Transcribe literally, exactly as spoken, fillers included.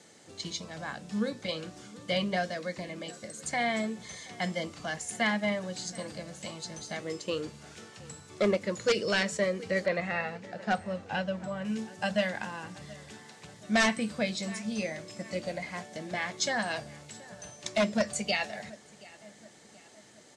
teaching about grouping, they know that we're going to make this ten, and then plus seven, which is going to give us the answer of seventeen. In the complete lesson, they're going to have a couple of other one, other uh, math equations here that they're going to have to match up and put together.